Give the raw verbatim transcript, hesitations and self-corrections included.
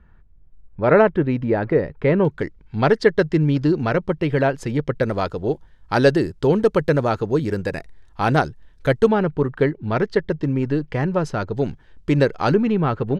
வரலாற்று ரீதியாக, கேனோக்கள் மரச்சட்டத்தின் மீது மரப்பட்டைகளால் செய்யப்பட்டனவாகவோ அல்லது தோண்டப்பட்டனவாகவோ இருந்தன, ஆனால் கட்டுமானப் பொருட்கள் மரச்சட்டத்தின் மீது கேன்வாஸாகவும் பின்னர் அலுமினியமாகவும்